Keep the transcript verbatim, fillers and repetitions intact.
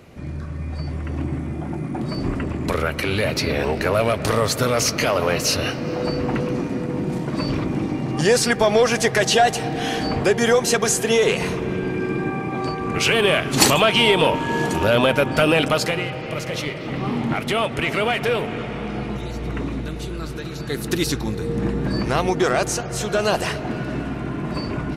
Проклятие, голова просто раскалывается. Если поможете качать, доберемся быстрее. Женя, помоги ему! Нам этот тоннель поскорее проскочи. Артем, прикрывай тыл. Домчим нас до Рижской в три секунды. Нам убираться отсюда надо.